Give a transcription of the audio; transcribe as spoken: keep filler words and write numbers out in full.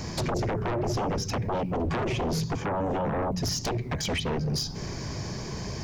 Consider practicing this technique in bushes before moving on to stick exercises.